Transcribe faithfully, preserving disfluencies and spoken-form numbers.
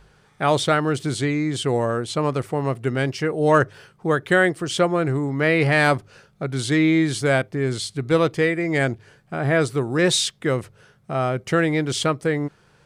Alzheimer's disease or some other form of dementia, or who are caring for someone who may have a disease that is debilitating and uh, has the risk of uh, turning into something